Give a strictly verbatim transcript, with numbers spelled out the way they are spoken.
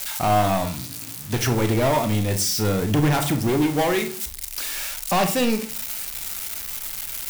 um, the true way to go? I mean, it's uh, do we have to really worry? I think